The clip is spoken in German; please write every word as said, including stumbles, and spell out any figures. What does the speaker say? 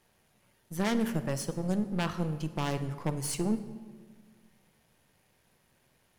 Seine Verbesserungen machen die beiden Kommission